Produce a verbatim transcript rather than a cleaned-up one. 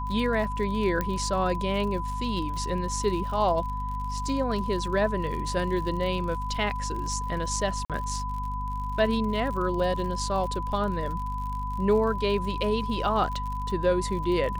Year after year, he saw a gang of thieves in the city hall stealing his revenues under the name of taxes and assessments. But he never led an assault upon them, nor gave the aid he ought to those who did.